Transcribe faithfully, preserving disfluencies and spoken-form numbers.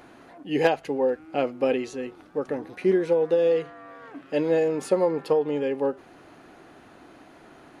you have to work. I have buddies, they work on computers all day, and then some of them told me they work